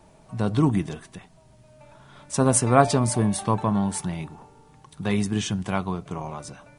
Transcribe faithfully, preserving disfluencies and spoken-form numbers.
da drugi drhte. Sada se vraćam svojim stopama u snegu, da izbrišem tragove prolaza.